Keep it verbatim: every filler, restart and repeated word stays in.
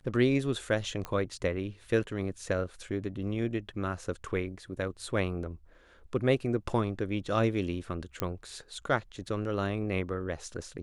The breeze was fresh and quite steady, filtering itself through the denuded mass of twigs without swaying them, but making the point of each ivy leaf on the trunks scratch its underlying neighbour restlessly.